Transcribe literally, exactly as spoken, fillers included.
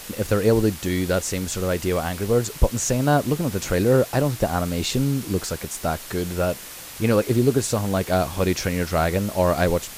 if they're able to do that same sort of idea with Angry Birds. But in saying that, looking at the trailer, I don't think the animation looks like it's that good. That, you know, like if you look at something like uh, How to Train Your Dragon, or I watched